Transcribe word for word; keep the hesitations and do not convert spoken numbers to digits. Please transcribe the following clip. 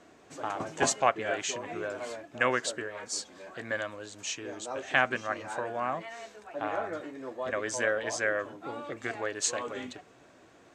um, this population who have no experience in minimalism shoes but have been running for a while. Um, you know, is there is there a, a good way to segue into